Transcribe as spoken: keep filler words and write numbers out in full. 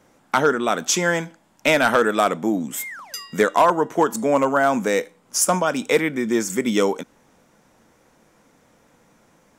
I heard a lot of cheering and I heard a lot of boos. There are reports going around that somebody edited this video and